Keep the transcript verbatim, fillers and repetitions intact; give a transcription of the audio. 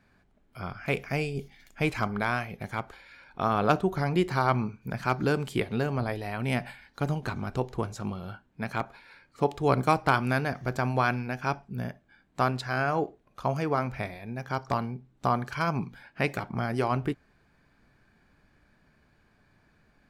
ให้ให้ให้ทำได้นะครับแล้วทุกครั้งที่ทำนะครับเริ่มเขียนเริ่มอะไรแล้วเนี่ยก็ต้องกลับมาทบทวนเสมอนะครับทบทวนก็ตามนั้นน่ะประจำวันนะครับนะตอนเช้าเขาให้วางแผนนะครับตอนตอนค่ำให้กลับมาย้อนไป